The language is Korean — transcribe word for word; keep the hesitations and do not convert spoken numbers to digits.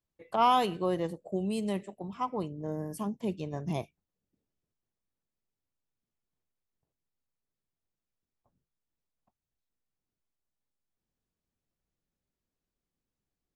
될까? 이거에 대해서 고민을 조금 하고 있는 상태기는 해.